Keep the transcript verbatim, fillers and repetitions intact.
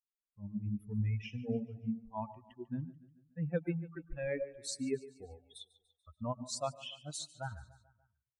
From the information already imparted to them, they have been prepared to see a corpse, but not such as that.